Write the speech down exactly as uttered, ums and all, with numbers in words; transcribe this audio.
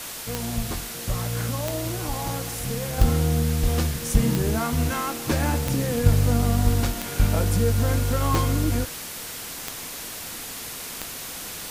Different from you.